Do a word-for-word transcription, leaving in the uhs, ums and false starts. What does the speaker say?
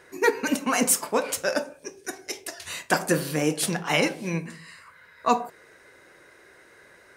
Du meinst Kutte? Ich dachte, welchen alten? Oh.